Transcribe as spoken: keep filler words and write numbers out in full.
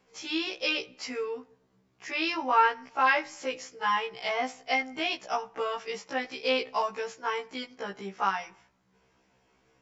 T eight two three one five six nine S and date of birth is twenty eight August nineteen thirty five.